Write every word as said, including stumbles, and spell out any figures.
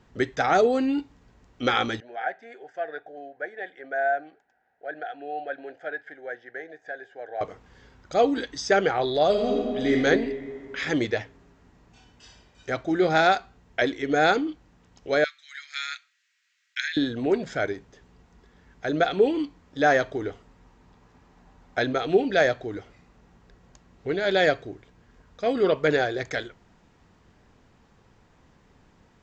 بالتعاون مع مجموعتي أفرق بين الإمام والمأموم والمنفرد في الواجبين الثالث والرابع. قول سمع الله لمن حمده يقولها الإمام ويقولها المنفرد. المأموم لا يقوله، المأموم لا يقوله، هنا لا يقول. قول ربنا لك